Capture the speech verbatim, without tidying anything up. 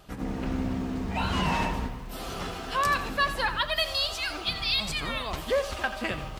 Professor, I'm gonna need you in the engine room. Yes, Captain.